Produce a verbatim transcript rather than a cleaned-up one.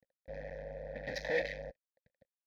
It's quick.